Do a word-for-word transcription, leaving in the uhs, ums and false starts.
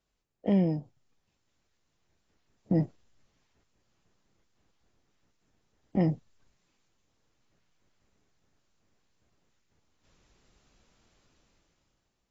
응, 응, 응,